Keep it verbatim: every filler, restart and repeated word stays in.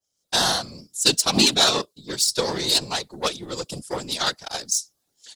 Um, so tell me about your story and like what you were looking for in the archives.